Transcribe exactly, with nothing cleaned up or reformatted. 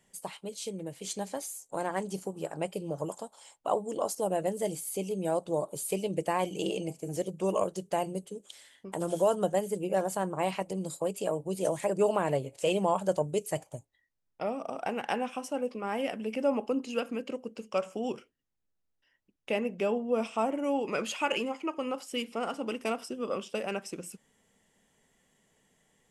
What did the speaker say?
استحملش ان مفيش نفس، وانا عندي فوبيا اماكن مغلقه. واول اصلا ما بنزل السلم يا عضوة، السلم بتاع الايه انك تنزلي الدور الارضي بتاع المترو، انا مجرد ما بنزل بيبقى مثلا معايا حد من اخواتي او جوزي او حاجه بيغمى عليا، تلاقيني مره واحده طبيت ساكته. اه اه، انا انا حصلت معايا قبل كده وما كنتش بقى في مترو، كنت في كارفور. كان الجو حر ومش حر يعني، احنا كنا في صيف، فانا اصلا بقولك انا في صيف ببقى مش طايقه نفسي، بس